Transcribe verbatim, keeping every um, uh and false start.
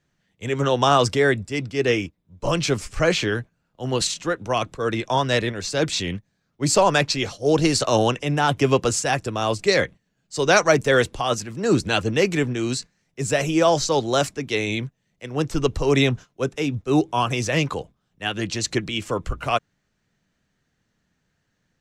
And even though Myles Garrett did get a bunch of pressure, almost stripped Brock Purdy on that interception, we saw him actually hold his own and not give up a sack to Myles Garrett. So that right there is positive news. Now, the negative news is that he also left the game and went to the podium with a boot on his ankle. Now, that just could be for precaution.